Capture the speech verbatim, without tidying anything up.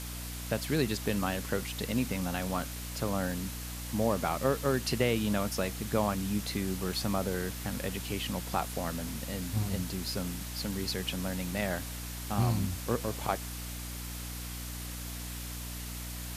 that's really just been my approach to anything that I want to learn more about. Or, or today, you know, it's like to go on YouTube or some other kind of educational platform and, and, mm. and do some, some research and learning there. Um, mm. or, or pod